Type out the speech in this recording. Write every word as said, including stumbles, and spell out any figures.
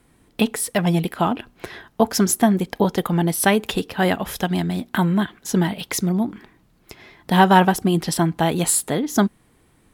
ex-evangelikal, och som ständigt återkommande sidekick har jag ofta med mig Anna som är ex-mormon. Det här varvas med intressanta gäster som